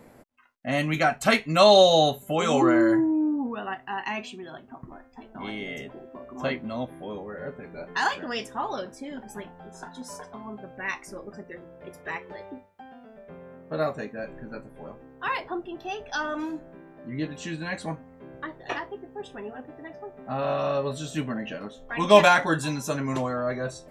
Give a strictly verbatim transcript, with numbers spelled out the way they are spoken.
And we got Type Null foil Ooh, rare. Ooh, I, like, uh, I actually really like Type Null. Yeah, cool Type Null foil rare. I think that. I like sure. the way it's hollow too, because like it's just on the back, so it looks like there's it's backlit. But I'll take that because that's a foil. All right, pumpkin cake. Um. You get to choose the next one. I, th I picked the first one. You want to pick the next one? Uh, let's just do Burning Shadows. Burning we'll go Shadows. backwards in the Sun and Moon order, I guess.